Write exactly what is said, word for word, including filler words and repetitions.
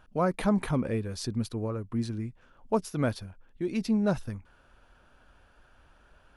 "Why, come, come, Ada," said Mister Waller breezily. "What's the matter? You're eating nothing."